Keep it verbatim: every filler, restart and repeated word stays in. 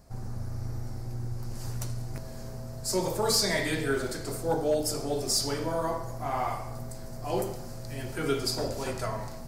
So the first thing I did here is I took the four bolts that hold the sway bar up uh, out and pivoted this whole plate down.